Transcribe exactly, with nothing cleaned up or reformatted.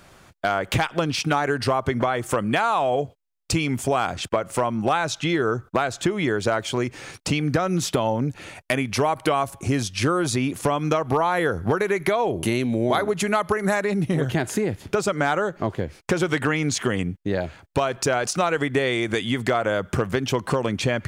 Uh, Catlin Schneider dropping by from now Team Flash, but from last year, last two years actually, Team Dunstone, and he dropped off his jersey from the Briar. Where did it go? Game worn. Why would you not bring that in here? We can't see it. Doesn't matter. Okay. Because of the green screen. Yeah. But uh, it's not every day that you've got a provincial curling champion